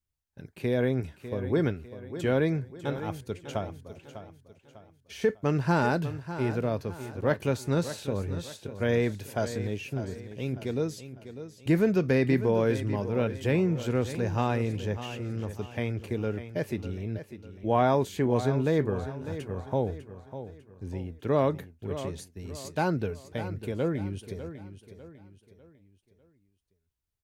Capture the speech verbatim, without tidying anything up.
and caring for women during and after childbirth. Shipman had, either out of recklessness or his depraved fascination with painkillers, given the baby boy's mother a dangerously high injection of the painkiller pethidine while she was in labor at her home. The drug, which is the standard painkiller used in